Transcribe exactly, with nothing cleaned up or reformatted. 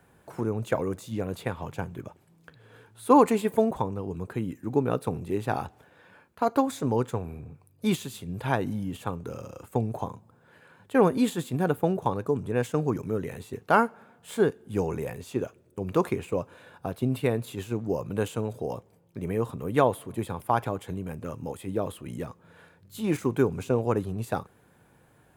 哭得跟绞肉机一样的堑壕战，对吧？所有这些疯狂呢，我们可以，如果我们要总结一下，它都是某种意识形态意义上的疯狂。这种意识形态的疯狂呢，跟我们今天的生活有没有联系？当然是有联系的。我们都可以说啊，今天其实我们的生活里面有很多要素，就像发条城里面的某些要素一样，技术对我们生活的影响